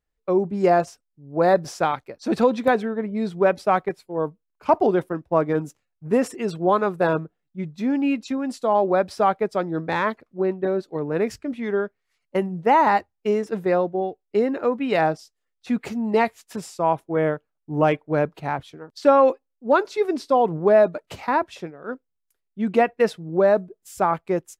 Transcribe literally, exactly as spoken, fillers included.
O B S WebSocket. So I told you guys we were going to use WebSockets for a couple different plugins. This is one of them. You do need to install WebSockets on your Mac, Windows, or Linux computer, and that is available in O B S to connect to software like Web Captioner. So once you've installed Web Captioner, you get this WebSockets